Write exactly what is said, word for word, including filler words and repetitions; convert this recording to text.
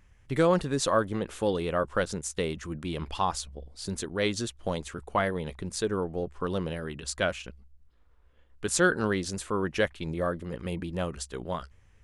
To go into this argument fully at our present stage would be impossible, since it raises points requiring a considerable preliminary discussion. But certain reasons for rejecting the argument may be noticed at once.